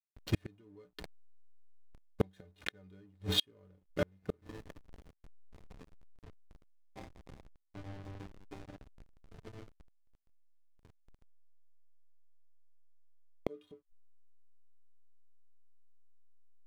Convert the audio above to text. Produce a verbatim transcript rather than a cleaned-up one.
qui fait deux watts. Donc c'est un petit clin d'œil, bien sûr, à la, à l'école. Autre